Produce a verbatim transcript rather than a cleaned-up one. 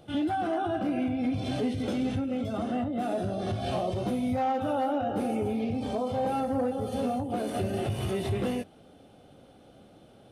इसकी दुनिया में यारो अब भी आजादी हो गया वो जिसको